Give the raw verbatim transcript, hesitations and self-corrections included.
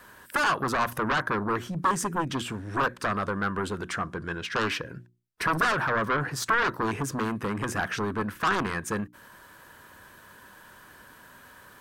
Thought was off the record, where he basically just ripped on other members of the Trump administration. Turns out, however, historically, his main thing has actually been finance, and